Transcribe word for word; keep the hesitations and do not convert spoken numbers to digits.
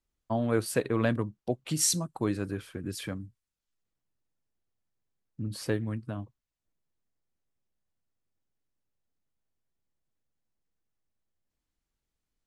Então eu, sei- eu lembro pouquíssima coisa desse, desse filme. Não sei muito, não.